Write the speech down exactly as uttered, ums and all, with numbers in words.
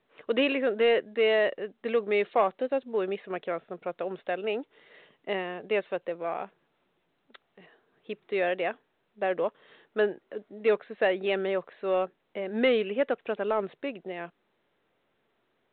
Och det, är liksom, det, det, det låg mig i fatet att bo i Midsommarkransen och prata omställning. Eh, dels för att det var hippt att göra det där och då. Men det också så här, ger mig också eh, möjlighet att prata landsbygd när jag